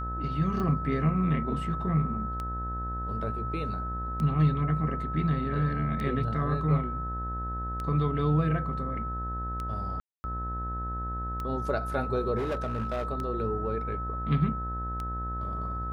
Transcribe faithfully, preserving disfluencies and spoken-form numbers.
Ellos rompieron negocios con... Con Raquipina. No, yo no era con Raquipina, ella era, él estaba con, el, con W Records. Ah. Como Fra Franco de Gorila también estaba con W Records. Uh-huh.